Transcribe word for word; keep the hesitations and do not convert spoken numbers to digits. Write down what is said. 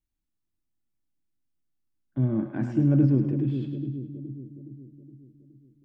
Ah, acima das outras.